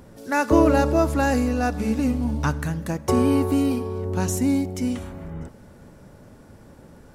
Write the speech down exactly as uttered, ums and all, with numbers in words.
Nagula pofla ila bilimu Akanka T V Pasiti